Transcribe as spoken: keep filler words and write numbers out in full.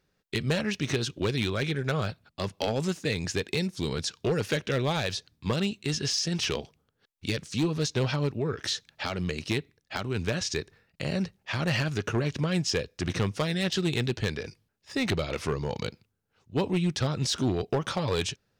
It matters because, whether you like it or not, of all the things that influence or affect our lives, money is essential. Yet few of us know how it works, how to make it, how to invest it, and how to have the correct mindset to become financially independent. Think about it for a moment. What were you taught in school or college